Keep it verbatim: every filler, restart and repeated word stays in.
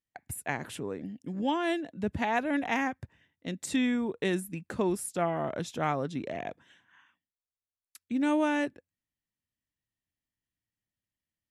apps, actually. One, the Pattern app, and two is the CoStar Astrology app. You know what?